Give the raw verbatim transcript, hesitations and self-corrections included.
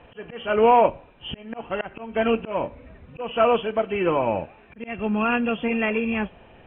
Se te salvó, se enoja Gastón Canuto. dos a dos el partido. Reacomodándose en la línea